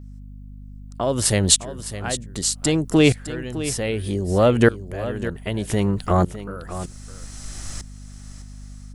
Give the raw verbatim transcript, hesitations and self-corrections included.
All the same is true. Same I distinctly, I distinctly heard him say he loved her better than anything on earth.